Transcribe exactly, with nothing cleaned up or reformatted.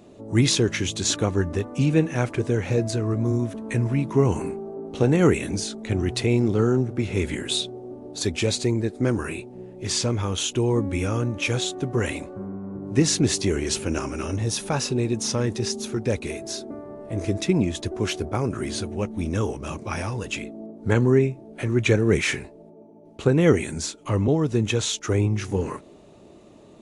Researchers discovered that even after their heads are removed and regrown, planarians can retain learned behaviors, suggesting that memory is somehow stored beyond just the brain. This mysterious phenomenon has fascinated scientists for decades and continues to push the boundaries of what we know about biology, memory, and regeneration. Planarians are more than just strange forms.